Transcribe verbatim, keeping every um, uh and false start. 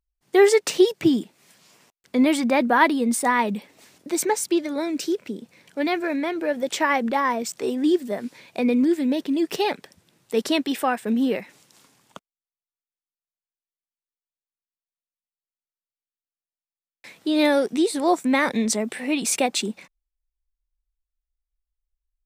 There's a teepee. And there's a dead body inside. This must be the lone teepee. Whenever a member of the tribe dies, they leave them and then move and make a new camp. They can't be far from here. You know, these Wolf Mountains are pretty sketchy.